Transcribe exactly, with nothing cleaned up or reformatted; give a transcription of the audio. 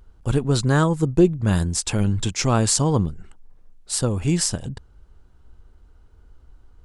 But it was now the big man's turn to try Solomon. So he said,